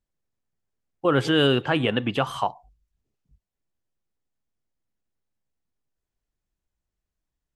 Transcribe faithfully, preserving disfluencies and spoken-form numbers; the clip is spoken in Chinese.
或者是他演的比较好。